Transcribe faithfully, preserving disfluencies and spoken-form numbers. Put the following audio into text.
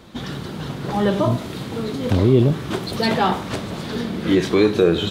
On l'a pas? Oui, il est là. D'accord. Il est supposé être juste